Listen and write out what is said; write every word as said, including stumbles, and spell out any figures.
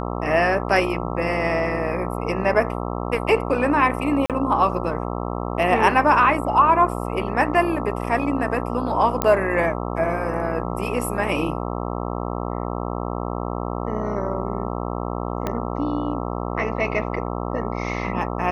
آه طيب، آه النباتات كلنا عارفين ان هي لونها اخضر. آه مم. انا بقى عايزة اعرف المادة اللي بتخلي النبات لونه اخضر، آه دي اسمها ايه؟ أم، يا ربي، حاجة فيها كاف كده، استني. ه-